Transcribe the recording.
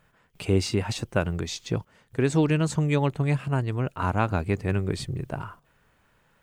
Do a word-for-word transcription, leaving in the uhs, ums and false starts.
계시하셨다는 것이죠. 그래서 우리는 성경을 통해 하나님을 알아가게 되는 것입니다.